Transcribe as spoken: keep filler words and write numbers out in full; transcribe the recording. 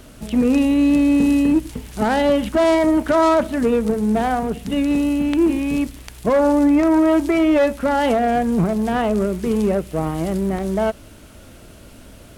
To me, I swam across the river now steep. Oh, you will be a crying when I will be a flying, and I